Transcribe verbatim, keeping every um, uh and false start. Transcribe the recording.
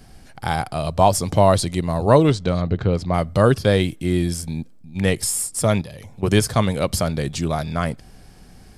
I uh, bought some parts to get my rotors done because my birthday is n- next Sunday. Well, this coming up Sunday, July ninth.